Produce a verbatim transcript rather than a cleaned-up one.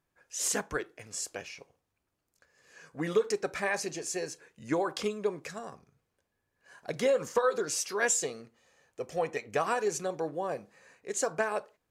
separate and special. We looked at the passage that says, your kingdom come. Again, further stressing the point that God is number one. It's about